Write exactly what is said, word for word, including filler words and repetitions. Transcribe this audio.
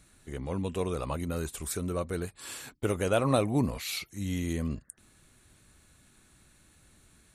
quemó el motor de la máquina de extrusión de papeles, pero quedaron algunos y